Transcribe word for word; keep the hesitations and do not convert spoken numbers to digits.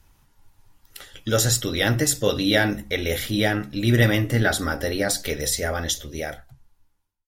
Los estudiantes podían elegían libremente las materias que deseaban estudiar.